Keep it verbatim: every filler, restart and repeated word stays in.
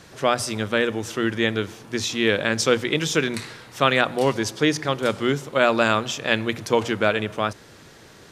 pricing available through to the end of this year. And so if you're interested in finding out more of this, please come to our booth or our lounge and we can talk to you about any price.